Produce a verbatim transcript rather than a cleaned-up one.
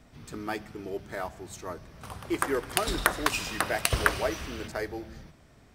to make the more powerful stroke. If your opponent forces you back away from the table,